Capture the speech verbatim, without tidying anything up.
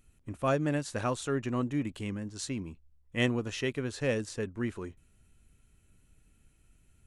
In five minutes the house surgeon on duty came in to see me, and with a shake of his head said briefly,